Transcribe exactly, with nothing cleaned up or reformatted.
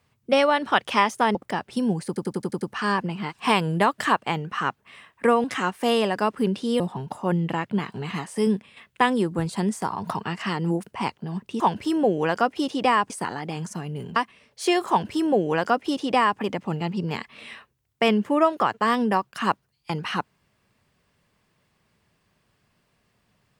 Day วัน Podcast ตอนกับพี่หมูสุภาพนะคะแห่ง Dog Club and Pub โรงคาเฟ่แล้วก็พื้นที่ของคนรักหนังนะคะซึ่งตั้งอยู่บนชั้นสองของอาคาร Wolfpack เนาะที่ของพี่หมูแล้วก็พี่ธิดาศาลาแดงซอยหนึ่งชื่อของพี่หมูแล้วก็พี่ธิดาผลิตผลการพิมพ์เนี่ยเป็นผู้ร่วมก่อตั้ง Dog Club and Pub